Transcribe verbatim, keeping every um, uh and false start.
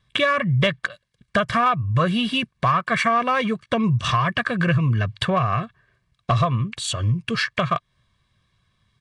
Backyard deck तथा बहिः पाकशालायुक्तं भाटकगृहं लब्ध्वा अहं सन्तुष्टः।